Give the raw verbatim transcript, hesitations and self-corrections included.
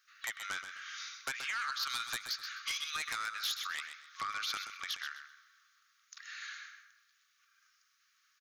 people met. But here are some of the things. Ultimately, God is three: Father, Son, and Holy Spirit.